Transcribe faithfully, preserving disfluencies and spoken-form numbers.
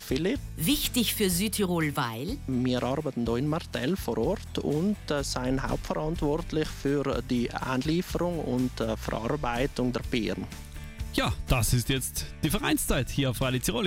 Philipp. Wichtig für Südtirol, weil? Wir arbeiten hier in Martel vor Ort und äh, sind hauptverantwortlich für die Anlieferung und äh, Verarbeitung der Beeren. Ja, das ist jetzt die Vereinszeit hier auf Radio Tirol.